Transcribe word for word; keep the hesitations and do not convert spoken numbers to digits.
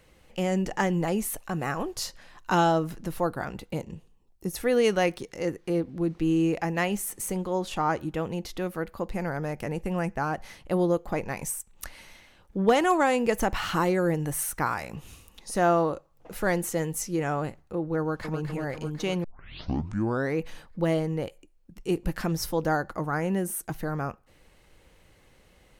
and a nice amount of the foreground in. It's really like it, it would be a nice single shot. You don't need to do a vertical panoramic, anything like that. It will look quite nice. When Orion gets up higher in the sky, so for instance, you know, where we're coming here in January, February, when it becomes full dark, Orion is a fair amount